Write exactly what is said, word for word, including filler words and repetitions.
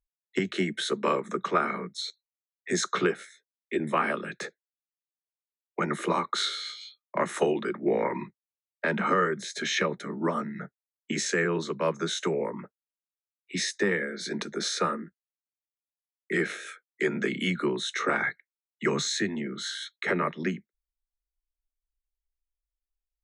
He keeps above the clouds, his cliff inviolate. When flocks are folded warm, and herds to shelter run, he sails above the storm. He stares into the sun. If in the eagle's track your sinews cannot leap,